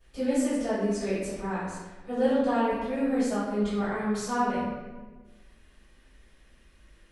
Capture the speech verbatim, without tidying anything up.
To Missus Dudley's great surprise, her little daughter threw herself into her arms, sobbing.